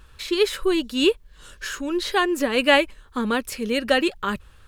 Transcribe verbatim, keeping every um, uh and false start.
শেষ হয়ে গিয়ে শুনশান জায়গায় আমার ছেলের গাড়ি আটকে